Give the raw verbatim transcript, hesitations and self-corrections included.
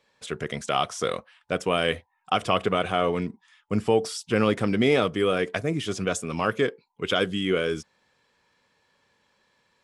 picking stocks. So that's why I've talked about how when when folks generally come to me, I'll be like, I think you should just invest in the market, which I view as